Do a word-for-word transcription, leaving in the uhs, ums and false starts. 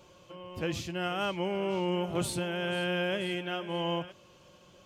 تشنمو حسینمو